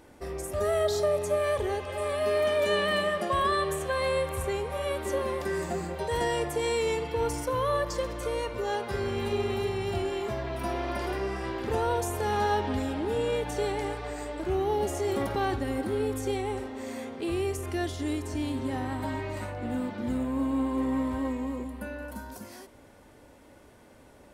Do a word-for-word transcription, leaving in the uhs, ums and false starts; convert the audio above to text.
Слышите, родные, мам своих цените, дайте им кусочек теплоты. Просто обнимите, розы подарите и скажите: я люблю.